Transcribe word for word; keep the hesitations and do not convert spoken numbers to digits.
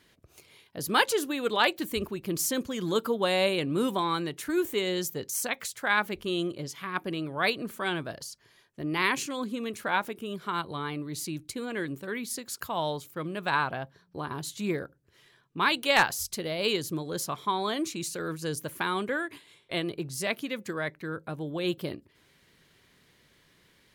As much as we would like to think we can simply look away and move on, the truth is that sex trafficking is happening right in front of us. The National Human Trafficking Hotline received two hundred thirty-six calls from Nevada last year. My guest today is Melissa Holland. She serves as the founder and executive director of Awaken.